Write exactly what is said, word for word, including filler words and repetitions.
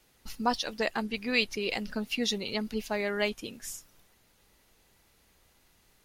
of much of the ambiguity and confusion in amplifier ratings.